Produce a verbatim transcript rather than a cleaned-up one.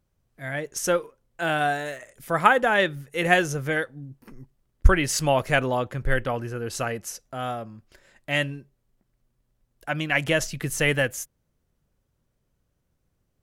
All right. So uh, for High Dive, it has a very pretty small catalog compared to all these other sites. Um, and I mean, I guess you could say that's